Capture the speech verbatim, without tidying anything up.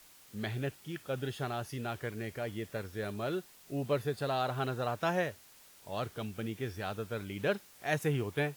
मेहनत की कद्र शनासी ना करने का ये तर्ज अमल ऊपर से चला आ रहा नजर आता है और कंपनी के ज्यादातर लीडर ऐसे ही होते हैं।